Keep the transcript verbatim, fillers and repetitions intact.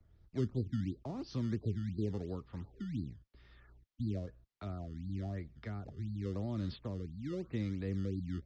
which was going to be awesome because we'd be able to work from home. You know, uh, when I got hired on and started working, they made you